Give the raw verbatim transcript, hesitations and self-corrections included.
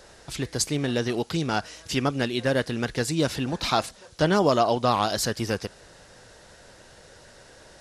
حفل التسليم الذي أقيم في مبنى الإدارة المركزية في المتحف تناول أوضاع أساتذة